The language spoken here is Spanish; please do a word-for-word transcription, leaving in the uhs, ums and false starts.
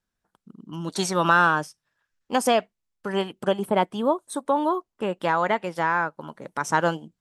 muchísimo más, no sé, prol- proliferativo, supongo, que, que ahora que ya como que pasaron